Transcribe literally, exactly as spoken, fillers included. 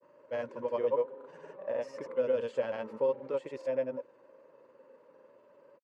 bent vagyok. Ez különösen fontos, hiszen